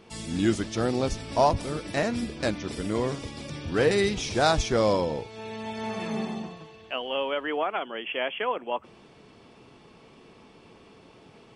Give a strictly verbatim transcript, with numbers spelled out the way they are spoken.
Music journalist, author, and entrepreneur, Ray Shasho. Hello, everyone. I'm Ray Shasho, and welcome